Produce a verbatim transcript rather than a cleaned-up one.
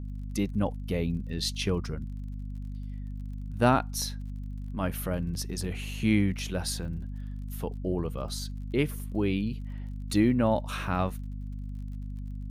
did not gain as children. That, my friends, is a huge lesson for all of us. If we do not have